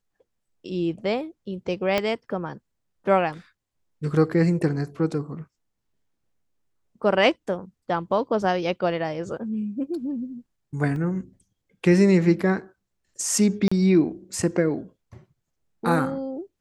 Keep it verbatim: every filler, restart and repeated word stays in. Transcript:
y D, Integrated Command Program. Yo creo que es Internet Protocol. Correcto, tampoco sabía cuál era eso. Bueno, ¿qué significa C P U? C P U. A. Uh.